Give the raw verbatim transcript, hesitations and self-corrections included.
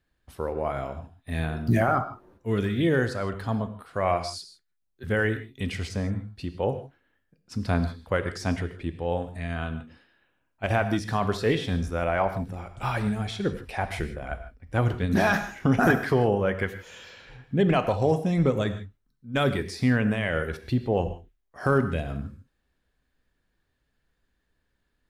for a while. And yeah, over the years, I would come across very interesting people, sometimes quite eccentric people. And I'd have these conversations that I often thought, oh, you know, I should have captured that. Like that would have been really cool. Like if maybe not the whole thing, but like nuggets here and there, if people heard them.